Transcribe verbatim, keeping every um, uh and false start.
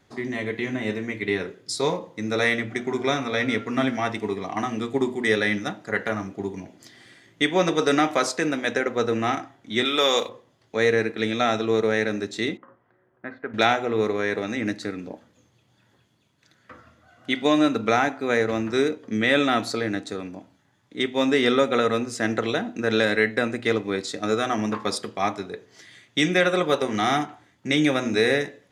அப்படி நெகட்டிவ்னு எதுவுமே கிடையாது. ஸோ இந்த லைன் இப்படி கொடுக்கலாம், இந்த லைன் எப்படினாலும் மாற்றி கொடுக்கலாம். ஆனால் இங்கே கொடுக்கக்கூடிய லைன் தான் கரெக்டாக நம்ம கொடுக்கணும். இப்போ வந்து பார்த்தோம்னா ஃபஸ்ட்டு இந்த மெத்தடு பார்த்தோம்னா எல்லோ ஒயர் இருக்கு இல்லைங்களா, அதில் ஒரு ஒயர் இருந்துச்சு. நெக்ஸ்ட்டு பிளாக்கில் ஒரு ஒயர் வந்து இணைச்சிருந்தோம். இப்போ வந்து அந்த பிளாக் ஒயர் வந்து மேல் நாப்ஸில் இணைச்சிருந்தோம். இப்போ வந்து எல்லோ கலர் வந்து சென்டரில், இந்த ரெட் வந்து கீழே போயிடுச்சு. அதுதான் நம்ம வந்து ஃபஸ்ட்டு பார்த்தது. இந்த இடத்துல பார்த்தோம்னா நீங்கள் வந்து